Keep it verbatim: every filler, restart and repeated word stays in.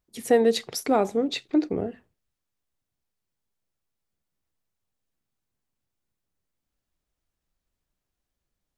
İki senede çıkması lazım ama çıkmadı mı?